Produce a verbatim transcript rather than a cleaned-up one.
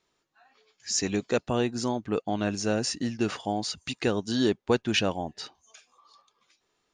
C'est le cas par exemple en Alsace, Île-de-France, Picardie et Poitou-Charentes.